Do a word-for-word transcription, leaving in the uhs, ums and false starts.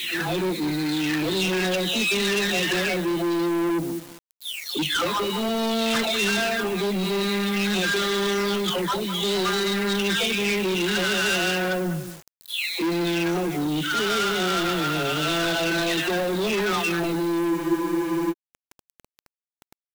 والملائكة يجادلون اتخذوا أيمانهم جنة فصدوا عن سبيل الله إنهم ساء ما كانوا يعملون